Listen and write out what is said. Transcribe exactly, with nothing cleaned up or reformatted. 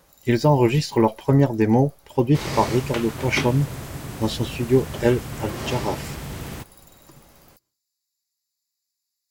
Ils enregistrent leur première démo, produite par Ricardo Pachón, dans son studio El Aljarafe.